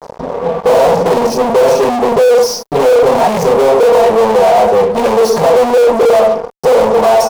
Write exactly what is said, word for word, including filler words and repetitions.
Some questions because, you know, the nights are real, but I really, uh, you know, just kind of a little bit up for the last